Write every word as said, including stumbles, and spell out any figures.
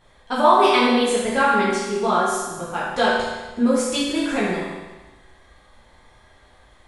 Of all the enemies of the government, he was, without doubt, the most deeply criminal.